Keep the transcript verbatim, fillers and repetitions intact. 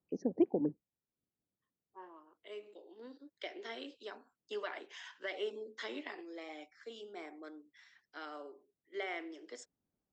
cái sở thích của mình. Ờ, em cũng cảm thấy giống như vậy và em thấy rằng là khi mà mình, ờ, làm những cái s